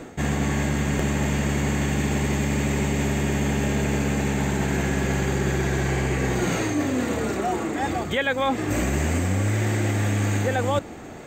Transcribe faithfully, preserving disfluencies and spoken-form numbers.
ये लगवाओ, ये लगवाओ।